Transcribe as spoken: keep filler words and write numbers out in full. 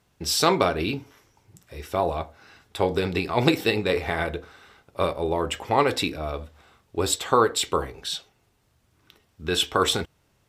And somebody, a fella, told them the only thing they had a, a large quantity of was turret springs. This person